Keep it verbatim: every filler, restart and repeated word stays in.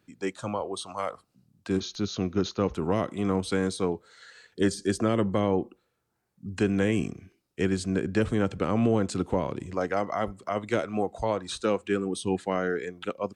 they come out with some hot, there's just some good stuff to rock. You know what I'm saying? So it's it's not about the name. It is definitely not the. I'm more into the quality. Like I've I've I've gotten more quality stuff dealing with Soulfire and other